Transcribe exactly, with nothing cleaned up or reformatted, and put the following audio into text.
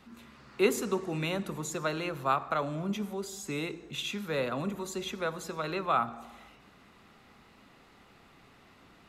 Esse documento você vai levar para onde você estiver. Aonde você estiver, você vai levar.